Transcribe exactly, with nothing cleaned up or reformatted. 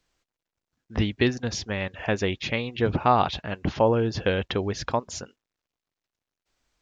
The businessman has a change of heart and follows her to Wisconsin.